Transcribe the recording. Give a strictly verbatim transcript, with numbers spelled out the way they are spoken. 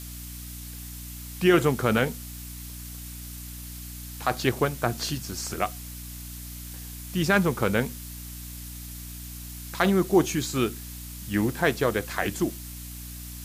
第二种可能，他结婚但妻子死了。第三种可能，他因为过去是犹太教的台柱，